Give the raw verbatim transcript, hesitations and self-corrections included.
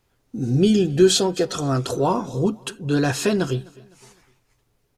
mille deux cent quatre-vingt-trois route de la Fennerie